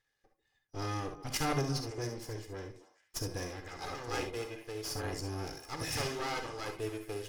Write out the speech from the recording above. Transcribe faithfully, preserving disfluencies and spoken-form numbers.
Um, I tried to listen to Babyface Ray today. I got I don't like Babyface Ray. I'm gonna tell you why I don't like Babyface